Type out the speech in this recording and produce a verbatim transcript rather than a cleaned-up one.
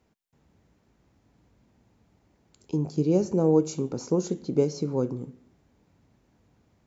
интересно очень послушать тебя сегодня